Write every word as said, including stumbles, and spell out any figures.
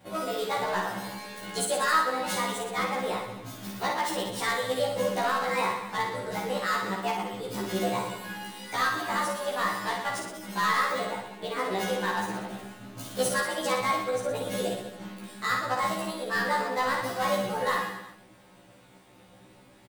वो मेरी का दफा था। इसके बाद उन्होंने शादी से इनकार कर दिया। वर पक्ष ने शादी के लिए खूब दबाव बनाया, परंतु दुल्हन ने आत्महत्या करने की धमकी दे डाली। काफी कहा सुनी के बाद वर पक्ष बारात लेकर बिना दुल्हन के वापस लौट गए। इस मामले की जानकारी पुलिस को नहीं दी गई। आपको बता देते हैं कि मामला अहमदाबाद कोतवाली मोहल्ला